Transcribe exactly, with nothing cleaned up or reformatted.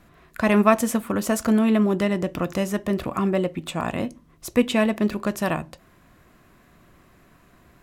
care învață să folosească noile modele de proteză pentru ambele picioare, speciale pentru cățărat.